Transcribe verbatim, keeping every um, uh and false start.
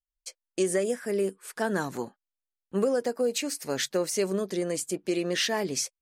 и заехали в канаву. Было такое чувство, что все внутренности перемешались,